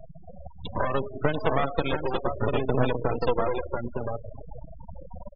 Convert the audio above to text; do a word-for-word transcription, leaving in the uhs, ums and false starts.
और फ्रेंड से बात कर लेते हैं, सबसे पहले फ्रेंड से बात फ्रेंड से बात